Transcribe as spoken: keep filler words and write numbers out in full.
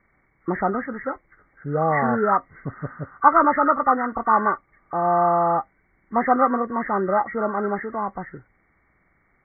Mas Sando sudah siap? Siap. Siap. Oke, Mas Sandra, pertanyaan pertama. Uh, Mas Sandra, menurut Mas Sandra, film animasi itu apa sih?